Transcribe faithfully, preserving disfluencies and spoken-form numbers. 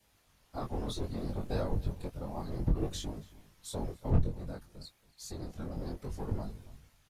Algunos ingenieros de audio que trabajan en producción son autodidactas, sin entrenamiento formal.